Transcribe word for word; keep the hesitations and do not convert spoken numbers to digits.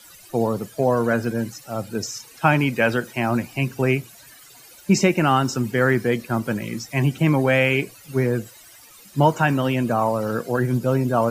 for the poor residents of this tiny desert town, Hinckley. He's taken on some very big companies, and he came away with multi-million dollar or even billion dollar